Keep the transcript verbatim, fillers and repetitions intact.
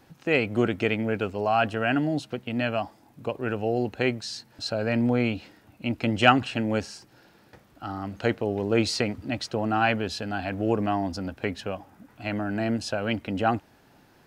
They're good at getting rid of the larger animals, but you never got rid of all the pigs. So then we, in conjunction with um, people were leasing next door neighbours, and they had watermelons and the pigs were hammering them. So in conjunction,